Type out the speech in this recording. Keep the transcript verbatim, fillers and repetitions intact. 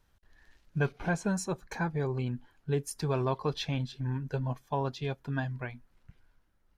The presence of caveolin leads to a local change in the morphology of the membrane.